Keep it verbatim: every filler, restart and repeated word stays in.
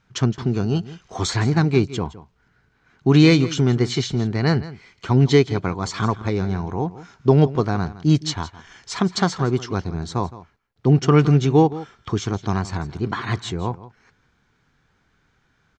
촌 풍경이 고스란히 담겨 있죠. 우리의 육십 년대, 칠십 년대는 경제개발과 산업화의 영향으로 농업보다는 이 차, 삼 차 산업이 추가되면서 농촌을 등지고 도시로 떠난 사람들이 많았죠.